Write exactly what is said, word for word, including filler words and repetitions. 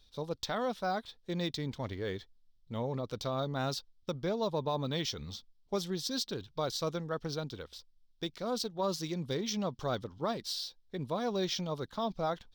So the Tariff Act in eighteen twenty-eight, known at the time as the Bill of Abominations, was resisted by Southern representatives because it was the invasion of private rights in violation of the compact